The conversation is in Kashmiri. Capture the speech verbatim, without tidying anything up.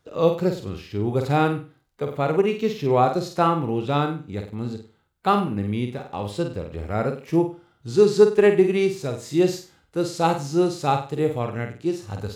تہٕ ٲخرس منٛز شروع گژھان تہٕ فروری کِس شروعاتس تام روزان یَتھ منٛز کم نمی تہٕ اوسط درجہ حرارت چھُ زٕ زٕ ترے ڈگری سیلسیس تہٕ ستھَ زٕ ستھَ ترے فارنہائٹ کِس حدس